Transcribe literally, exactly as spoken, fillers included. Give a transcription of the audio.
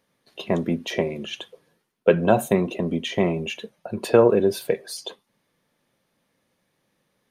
can be changed, but nothing can be changed until it is faced.